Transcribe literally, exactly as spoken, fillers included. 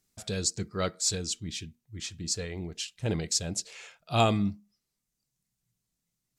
as the Gruk says we should we should be saying, which kind of makes sense. Um,